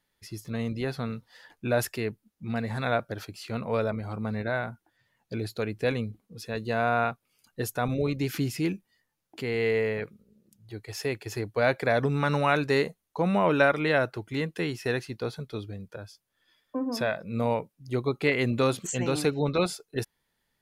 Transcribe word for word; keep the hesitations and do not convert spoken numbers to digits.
existen hoy en día son las que manejan a la perfección o de la mejor manera el storytelling. O sea, ya está muy difícil que, yo qué sé, que se pueda crear un manual de cómo hablarle a tu cliente y ser exitoso en tus ventas. O Uh-huh. sea, no, yo creo que en dos, en dos Sí. segundos es-